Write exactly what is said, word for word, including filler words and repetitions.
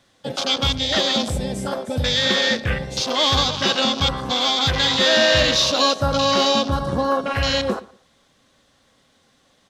شادر آمد خانه